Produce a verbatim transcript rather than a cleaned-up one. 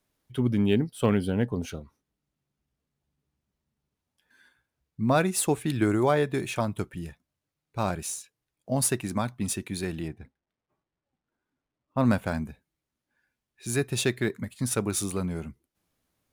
YouTube'u dinleyelim, sonra üzerine konuşalım. Marie-Sophie Leroy de Chantepie, Paris, on sekiz Mart bin sekiz yüz elli yedi. Hanımefendi, size teşekkür etmek için sabırsızlanıyorum.